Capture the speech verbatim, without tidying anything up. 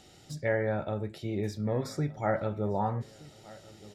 This area of the key is mostly part of the long